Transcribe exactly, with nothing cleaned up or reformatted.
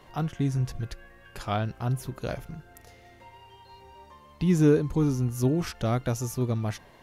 anschließend mit Krallen anzugreifen. Diese Impulse sind so stark, dass es sogar